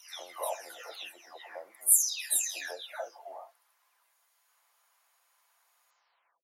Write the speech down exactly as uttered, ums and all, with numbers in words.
können wir auch in den öffentlichen Dokumenten, ist zum Beispiel Alkohol.